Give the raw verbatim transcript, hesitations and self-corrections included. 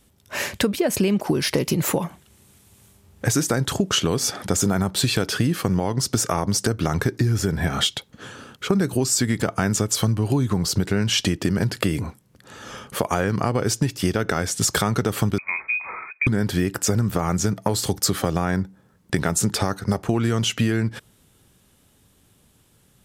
Tobias Lehmkuhl stellt ihn vor. Es ist ein Trugschluss, dass in einer Psychiatrie von morgens bis abends der blanke Irrsinn herrscht. Schon der großzügige Einsatz von Beruhigungsmitteln steht dem entgegen. Vor allem aber ist nicht jeder Geisteskranke davon unentwegt, seinem Wahnsinn Ausdruck zu verleihen, den ganzen Tag Napoleon spielen,